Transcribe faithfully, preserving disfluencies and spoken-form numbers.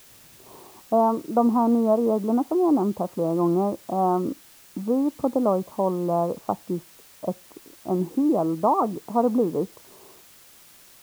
De här nya reglerna som jag nämnt här flera gånger. Vi på Deloitte håller faktiskt ett, en hel dag har det blivit